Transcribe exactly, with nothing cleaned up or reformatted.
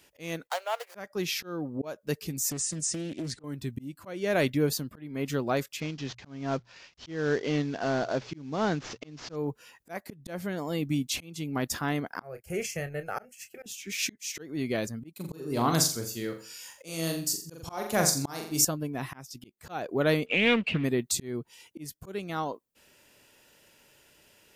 And I'm not exactly sure what the consistency is going to be quite yet. I do have some pretty major life changes coming up here in uh, a few months, and so that could definitely be changing my time allocation. And I'm just going to shoot straight with you guys and be completely honest with you. And the podcast might be something that has to get cut. What I am committed to is putting out